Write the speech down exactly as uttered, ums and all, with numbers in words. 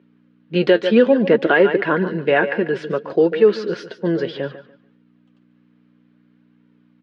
Die Datierung der drei bekannten Werke des Macrobius ist unsicher.